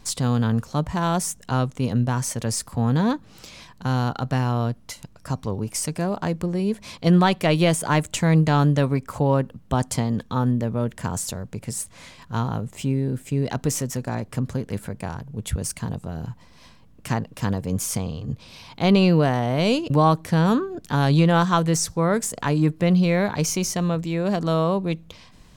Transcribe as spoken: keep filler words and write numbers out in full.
Stone on Clubhouse of the Ambassador's Corner uh, about a couple of weeks ago, I believe. And like, uh, yes, I've turned on the record button on the Rodecaster because a uh, few few episodes ago I completely forgot, which was kind of a kind kind of insane. Anyway, welcome. Uh, you know how this works. Uh, you've been here. I see some of you. Hello.